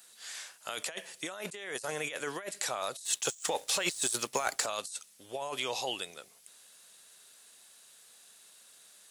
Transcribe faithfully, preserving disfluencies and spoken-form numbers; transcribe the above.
Okay, the idea is I'm going to get the red cards to swap places with the black cards while you're holding them.